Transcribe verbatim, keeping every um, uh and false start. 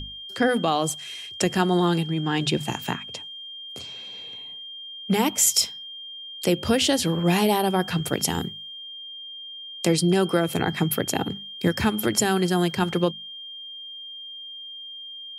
curveballs to come along and remind you of that fact. Next, they push us right out of our comfort zone. There's no growth in our comfort zone. Your comfort zone is only comfortable